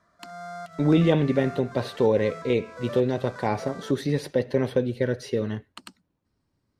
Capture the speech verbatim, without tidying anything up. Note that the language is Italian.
William diventa un pastore e, ritornato a casa, Susie si aspetta una sua dichiarazione.